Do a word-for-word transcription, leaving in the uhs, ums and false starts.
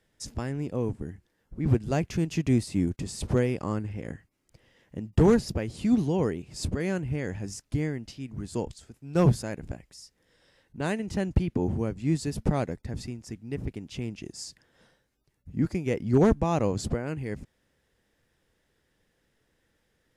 is finally over, we would like to introduce you to Spray on Hair. Endorsed by Hugh Laurie, Spray on Hair has guaranteed results with no side effects. nine in ten people who have used this product have seen significant changes. You can get your bottle of Spray on Hair